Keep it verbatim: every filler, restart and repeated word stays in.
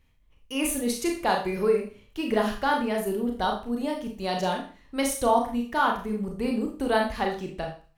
ਇਹ ਸੁਨਿਸ਼ਚਿਤ ਕਰਦੇ ਹੋਏ ਕਿ ਗ੍ਰਾਹਕਾਂ ਦੀਆਂ ਜ਼ਰੂਰਤਾਂ ਪੂਰੀਆਂ ਕੀਤੀਆਂ ਜਾਣ, ਮੈਂ ਸਟਾਕ ਦੀ ਘਾਟ ਦੇ ਮੁੱਦੇ ਨੂੰ ਤੁਰੰਤ ਹੱਲ ਕੀਤਾ।